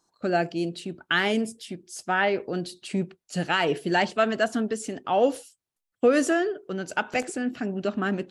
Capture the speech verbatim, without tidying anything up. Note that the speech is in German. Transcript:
Kollagen Typ eins, Typ zwei und Typ drei. Vielleicht wollen wir das noch ein bisschen aufbröseln und uns abwechseln. Fang du doch mal mit